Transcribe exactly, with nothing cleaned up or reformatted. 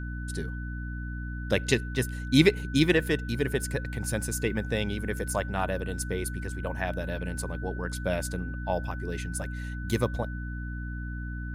do. Like just, just even even if it even if it's a consensus statement thing, even if it's like not evidence based because we don't have that evidence on like what works best in all populations, like give a plan.